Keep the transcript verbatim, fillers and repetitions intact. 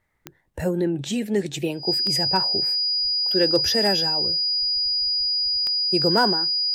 pełnym dziwnych dźwięków i zapachów, które go przerażały. Jego mama